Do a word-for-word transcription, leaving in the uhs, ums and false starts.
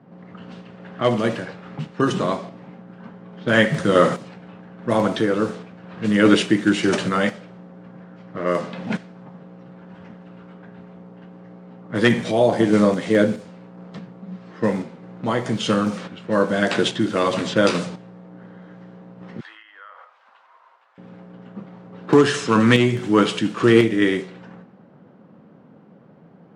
I would like to, first off, thank uh, Robin Taylor and the other speakers here tonight. Uh, I think Paul hit it on the head from my concern as far back as two thousand seven. The uh, push for me was to create a